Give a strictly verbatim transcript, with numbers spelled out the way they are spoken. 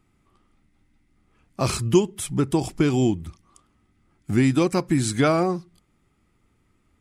אחדות בתוך פירוד. ועידות הפסגה